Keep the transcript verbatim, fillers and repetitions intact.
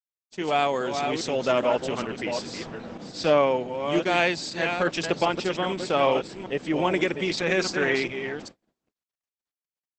Two hours, we sold out all two hundred pieces. So you guys had purchased a bunch of them, so if you want to get a piece of history,